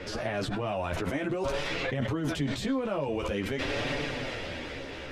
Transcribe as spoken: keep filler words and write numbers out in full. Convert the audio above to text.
as well after Vanderbilt improved to two and oh with a victory.